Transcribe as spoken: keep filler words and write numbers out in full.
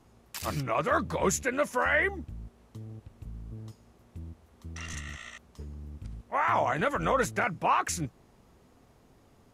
Another ghost in the frame? Wow, I never noticed that box and...